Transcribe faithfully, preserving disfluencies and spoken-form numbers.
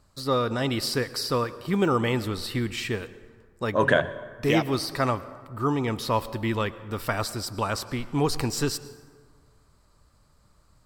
It was uh, ninety-six, so like Human Remains was huge shit. Like okay. Dave yeah. was kind of grooming himself to be like the fastest blast beat, most consistent.